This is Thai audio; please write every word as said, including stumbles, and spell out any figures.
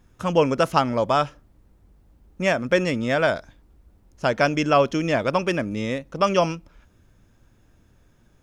ข้างบนก็จะฟังเราปะเนี่ยมันเป็นอย่างเงี้ยแหละสายการบินเราจูเนียร์ก็ต้องเป็นแบบนี้ก็ต้องยอม